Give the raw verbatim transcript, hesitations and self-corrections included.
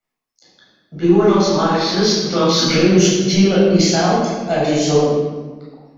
Viu en els marges dels rius Gila i Salt a Arizona.